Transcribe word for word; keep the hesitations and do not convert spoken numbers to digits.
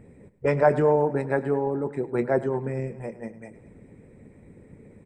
venga yo, venga yo, lo que, venga yo me, me, me, me-